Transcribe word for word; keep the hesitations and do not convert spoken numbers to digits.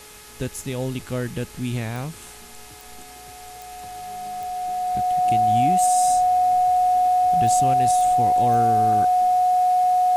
That's the only card that we have that we can use. This one is for our